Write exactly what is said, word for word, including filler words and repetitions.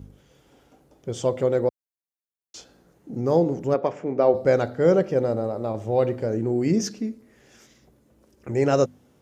O pessoal quer um negócio... Não, não é para afundar o pé na cana, que é na, na, na vodka e no whisky, nem nada...